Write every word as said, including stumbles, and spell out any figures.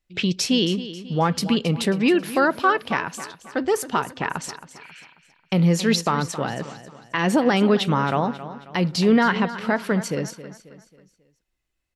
P T want to be interviewed for a podcast, for this podcast? And his response was, as a language model, I do not have preferences